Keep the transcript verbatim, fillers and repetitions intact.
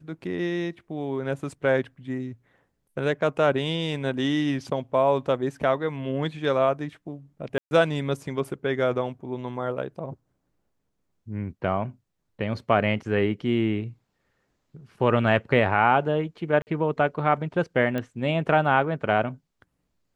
do que, tipo, nessas praias, tipo, de Santa Catarina ali, São Paulo, talvez, que a água é muito gelada e, tipo, até desanima, assim, você pegar, dar um pulo no mar lá e tal. Então, tem uns parentes aí que foram na época errada e tiveram que voltar com o rabo entre as pernas. Nem entrar na água entraram.